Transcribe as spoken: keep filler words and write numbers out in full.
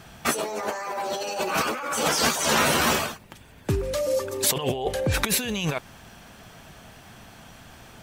その後複数人が